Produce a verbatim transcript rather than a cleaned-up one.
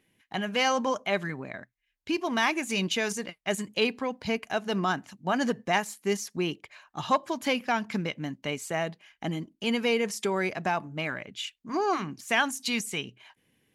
and available everywhere. People magazine chose it as an April pick of the month, one of the best this week. A hopeful take on commitment, they said, and an innovative story about marriage. Mmm, sounds juicy.